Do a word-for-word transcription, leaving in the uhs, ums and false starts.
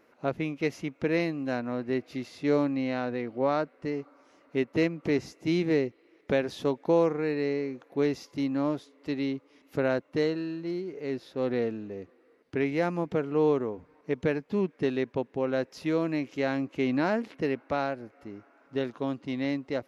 affinché si prendano decisioni adeguate e tempestive per soccorrere questi nostri fratelli e sorelle. Preghiamo per loro e per tutte le popolazioni che anche in altre parti del continente